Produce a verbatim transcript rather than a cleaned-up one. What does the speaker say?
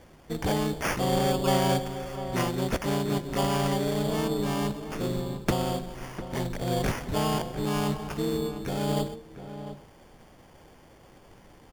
Don't say what mama's gonna buy you a mockingbird, and if that mockingbird